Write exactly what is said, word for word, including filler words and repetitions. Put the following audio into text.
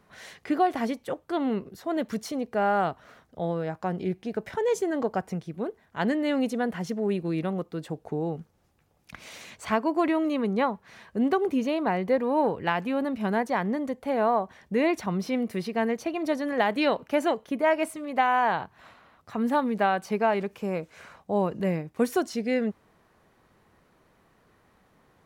그걸 다시 조금 손에 붙이니까 어 약간 읽기가 편해지는 것 같은 기분? 아는 내용이지만 다시 보이고 이런 것도 좋고. 사구구육님은요. 운동 디제이 말대로 라디오는 변하지 않는 듯해요. 늘 점심 두 시간을 책임져주는 라디오 계속 기대하겠습니다. 감사합니다. 제가 이렇게 어, 네 벌써 지금